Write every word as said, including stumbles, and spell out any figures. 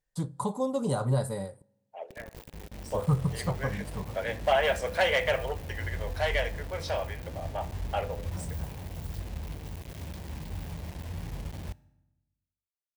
じゅっこくの時には危ないですね。危ないです。そう、英国とかね。まあ、あるいはその海外から戻ってくるけど、海外の空港でシャワー浴びるとか、まあ、あると思うんですけど。